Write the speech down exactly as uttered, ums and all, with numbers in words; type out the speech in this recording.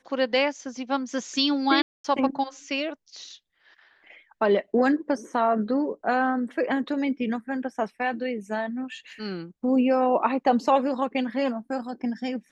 procura dessas e vamos assim um ano só para Sim. concertos? Olha, o ano passado, ahm, foi, ah, estou a mentir, não foi ano passado, foi há dois anos, Hum. fui ao, ai, estamos só a ouvir o Rock in Rio, não foi o Rock in Rio,